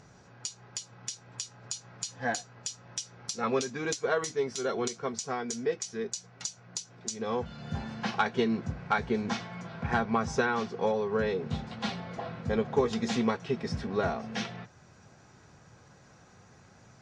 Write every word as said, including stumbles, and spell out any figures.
hat. Now I'm going to do this for everything so that when it comes time to mix it, you know, I can I can have my sounds all arranged. And of course you can see my kick is too loud.